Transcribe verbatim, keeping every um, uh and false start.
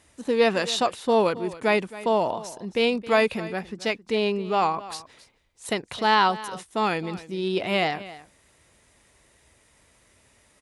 The river shot forward with greater force, and being broken by projecting rocks, sent clouds of foam into the air.